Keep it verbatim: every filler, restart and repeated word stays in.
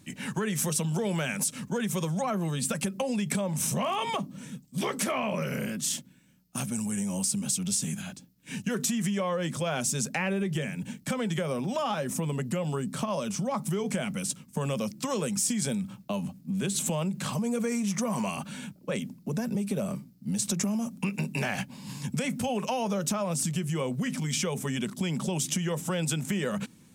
Ready for some romance, ready for the rivalries that can only come from the college. I've been waiting all semester to say that. Your T V R A class is at it again, coming together live from the Montgomery College Rockville campus for another thrilling season of this fun coming-of-age drama. Wait, would that make it a Mister Drama? Nah. They've pulled all their talents to give you a weekly show for you to cling close to your friends in fear.